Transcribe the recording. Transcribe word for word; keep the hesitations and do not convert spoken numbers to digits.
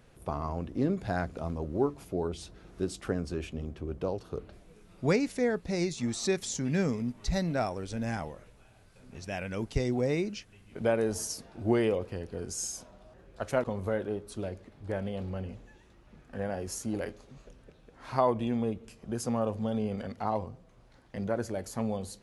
profound impact on the workforce that's transitioning to adulthood. Wayfair pays Yusuf Sunun ten dollars an hour. Is that an okay wage? That is way okay, because I try to convert it to like Ghanaian money. And then I see like, how do you make this amount of money in an hour? And that is like someone's